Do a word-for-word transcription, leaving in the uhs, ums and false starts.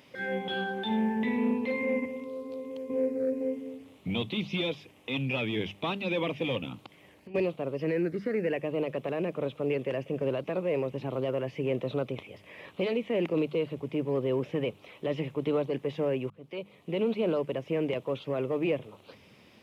Noticias en Radio España de Barcelona. Buenas tardes. En el noticiario de la cadena catalana correspondiente a las cinco de la tarde hemos desarrollado las siguientes noticias. Finaliza el Comité Ejecutivo de U C D. Las ejecutivas del P S O E y U G T denuncian la operación de acoso al gobierno.